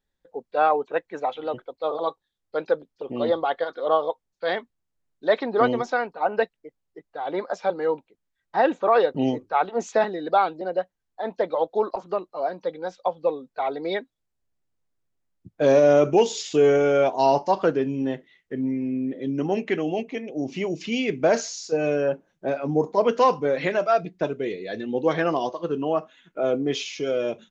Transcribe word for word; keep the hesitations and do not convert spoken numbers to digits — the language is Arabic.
وبتاع وتركز عشان لو كتبتها غلط فانت تلقائيا بعد كده تقراها غلط، فاهم؟ لكن دلوقتي مم. مثلا انت عندك التعليم اسهل ما يمكن. هل في رايك مم. التعليم السهل اللي بقى عندنا ده انتج عقول افضل او انتج ناس افضل تعليميا؟ آه بص، آه اعتقد ان ان ان ممكن وممكن وفي وفي بس آه آه، مرتبطه ب- هنا بقى بالتربيه. يعني الموضوع هنا انا اعتقد ان هو آه، مش آه،